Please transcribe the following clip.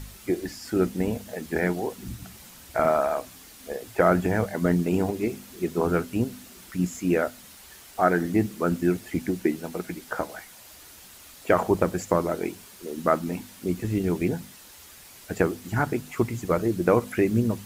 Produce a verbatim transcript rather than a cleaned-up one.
इस सूरत में जो है वो चार्ज जो है अमेंड नहीं होंगे। ये दो हज़ार तीन पी सी आर एल जिद one zero three to page number पे लिखा हुआ है। चाकू पिस्तौल आ गई बाद में, नीचे चीज हो गई ना। अच्छा, यहाँ पे एक छोटी सी बात है, विदाउट फ्रेमिंग ऑफ